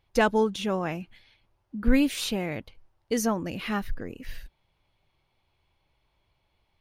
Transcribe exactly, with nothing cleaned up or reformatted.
double joy. Grief shared is only half grief.